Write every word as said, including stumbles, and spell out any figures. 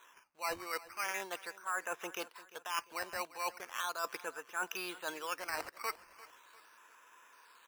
while you were praying that your car doesn't get the back window broken out of because of junkies and the organized crooks